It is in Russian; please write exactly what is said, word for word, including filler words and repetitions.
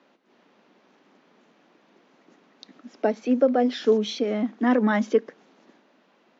Спасибо большущее, нормасик.